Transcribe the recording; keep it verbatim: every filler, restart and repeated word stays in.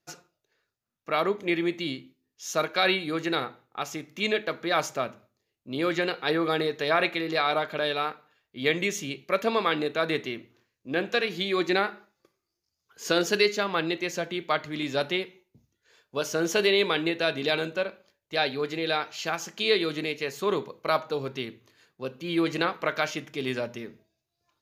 प्रारूप निर्मिती, सरकारी योजना असे तीन टप्पे असतात. नियोजन आयोगाने तयार केलेल्या आराखड्याला एन डी सी प्रथम मान्यता देते. नंतर ही योजना संसदेच्या मान्यतेसाठी पाठविली जाते व संसदेने मान्यता दिल्यानंतर त्या योजनेला शासकीय योजनेचे स्वरूप प्राप्त होते व ती योजना प्रकाशित केली जाते.